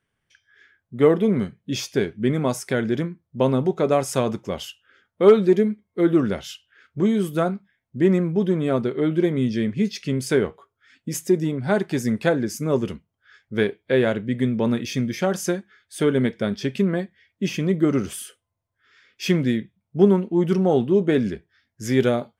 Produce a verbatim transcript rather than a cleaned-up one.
Gördün mü? İşte benim askerlerim bana bu kadar sadıklar. Öl derim, ölürler. Bu yüzden benim bu dünyada öldüremeyeceğim hiç kimse yok. İstediğim herkesin kellesini alırım. Ve eğer bir gün bana işin düşerse söylemekten çekinme, işini görürüz. Şimdi bunun uydurma olduğu belli. Zira